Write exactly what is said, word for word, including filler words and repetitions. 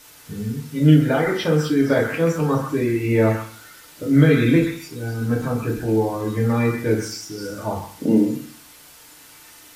I nuläget känns det ju verkligen som att det är möjligt med tanke på Uniteds ja, mm.